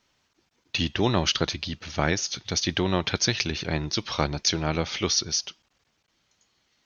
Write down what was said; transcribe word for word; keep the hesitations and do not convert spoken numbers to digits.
Die Donaustrategie beweist, dass die Donau tatsächlich ein supranationaler Fluss ist.